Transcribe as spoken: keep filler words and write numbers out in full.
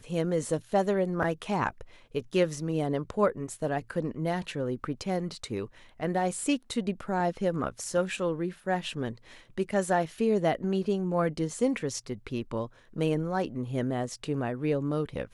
him is a feather in my cap. It gives me an importance that I couldn't naturally pretend to, and I seek to deprive him of social refreshment because I fear that meeting more disinterested people may enlighten him as to my real motive.